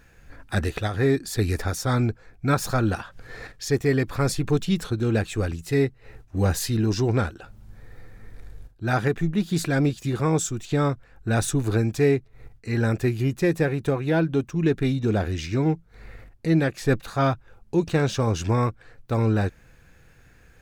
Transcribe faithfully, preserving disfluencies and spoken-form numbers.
a déclaré Seyed Hassan Nasrallah. C'étaient les principaux titres de l'actualité. Voici le journal. La République islamique d'Iran soutient la souveraineté et l'intégrité territoriale de tous les pays de la région et n'acceptera aucun changement dans la